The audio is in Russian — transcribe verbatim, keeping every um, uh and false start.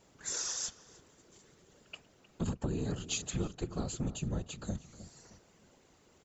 ппр четвертый класс математика